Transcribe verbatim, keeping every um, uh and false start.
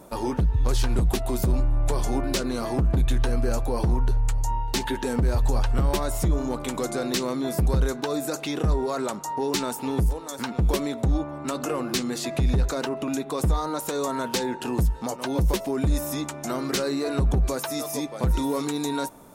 hood washinde kukuzum kwa hood ndani ya hood nikitembea kwa hood nikitembea kwa na wasiumu wakingoja ni wa muse ngware boys akirau alam wa una snooze mm, kwa miguu na ground nimeshikilia karutu liko sana sayo wanadai truth mapua pa polisi na mraia nogopa sisi watu wamini na